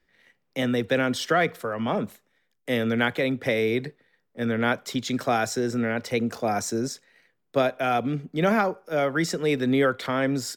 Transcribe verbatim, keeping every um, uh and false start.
and they've been on strike for a month, and they're not getting paid, and they're not teaching classes, and they're not taking classes. But um, you know how uh, recently the New York Times